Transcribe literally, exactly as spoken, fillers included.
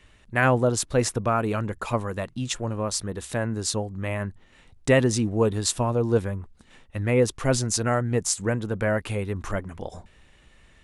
Now let us place the body under cover, that each one of us may defend this old man, dead as he would his father living, and may his presence in our midst render the barricade impregnable."